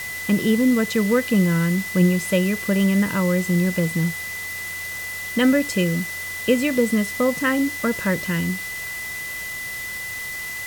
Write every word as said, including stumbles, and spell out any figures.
and even what you're working on when you say you're putting in the hours in your business. Number two, is your business full-time or part-time?